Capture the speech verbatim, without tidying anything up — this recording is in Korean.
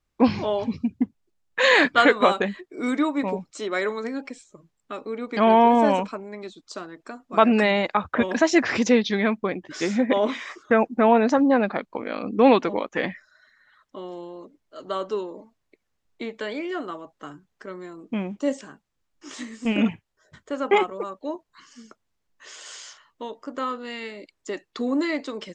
어. 나는 그럴 것 막 같아. 의료비 어. 복지 막 이런 거 생각했어. 아, 의료비 그래도 회사에서 어, 받는 게 좋지 않을까? 막 약간. 맞네. 아, 그, 어, 사실 그게 제일 중요한 포인트지. 어, 병, 병원을 삼 년을 갈 거면. 넌 어떨 것 어, 같아? 어, 나도 일단 일 년 남았다. 그러면 응, 퇴사. 응, 퇴사 바로 하고, 어, 그 다음에 이제 돈을 좀